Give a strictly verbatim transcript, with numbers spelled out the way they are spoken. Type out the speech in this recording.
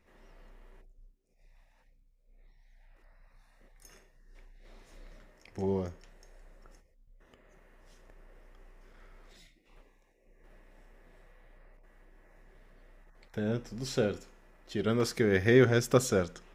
Boa. Tá tudo certo. Tirando as que eu errei, o resto tá certo.